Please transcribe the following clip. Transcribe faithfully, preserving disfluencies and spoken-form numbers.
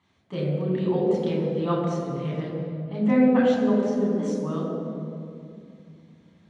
then would be altogether the opposite in heaven, and very much the opposite in this world.